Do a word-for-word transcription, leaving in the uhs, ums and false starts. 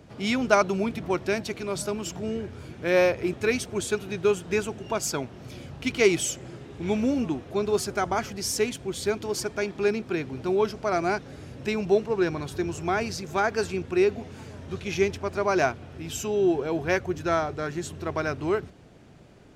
E um dado muito importante é que nós estamos com, é, em três por cento de desocupação. O que, que é isso? No mundo, quando você está abaixo de seis por cento, você está em pleno emprego. Então hoje o Paraná tem um bom problema, nós temos mais vagas de emprego do que gente para trabalhar. Isso é o recorde da, da Agência do Trabalhador.